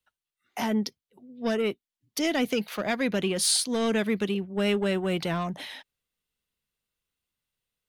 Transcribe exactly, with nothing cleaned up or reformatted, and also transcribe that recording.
And what it did, I think, for everybody is slowed everybody way, way, way down.